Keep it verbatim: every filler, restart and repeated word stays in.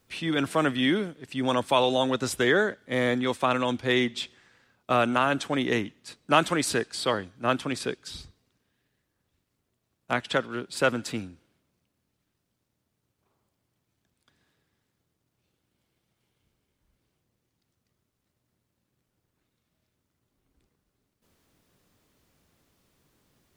pew in front of you if you want to follow along with us there, and you'll find it on page uh, nine twenty-eight, nine twenty-six, sorry, nine twenty-six. Acts chapter seventeen.